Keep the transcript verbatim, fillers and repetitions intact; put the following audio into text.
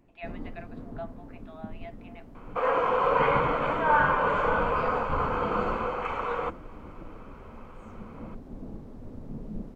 Definitivamente creo que es un campo que todavía tiene...